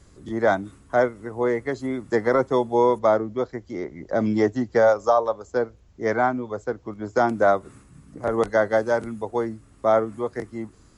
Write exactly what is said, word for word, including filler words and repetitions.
جیران هەر هۆیەکەشی دەگەڕێتەوە بۆ بارودۆخێکی ئەمنیەتی کە زاڵە بەسەر ئێران و بەسەر کوردستاندا هەروەک ئاگادارن بەخۆی بارودۆخێکی